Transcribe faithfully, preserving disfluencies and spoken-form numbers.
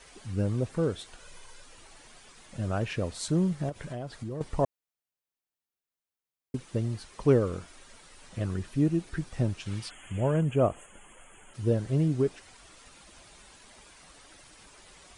than the first, and I shall soon have to ask your pardon to make things clearer, and refuted pretensions more unjust than any which